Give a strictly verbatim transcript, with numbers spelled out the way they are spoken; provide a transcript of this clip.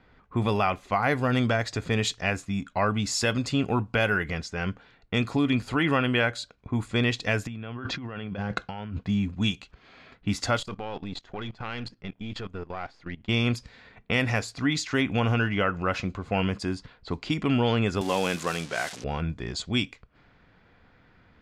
who've allowed five running backs to finish as the R B seventeen or better against them, including three running backs who finished as the number two running back on the week. He's touched the ball at least twenty times in each of the last three games and has three straight hundred-yard rushing performances, so keep him rolling as a low-end running back one this week.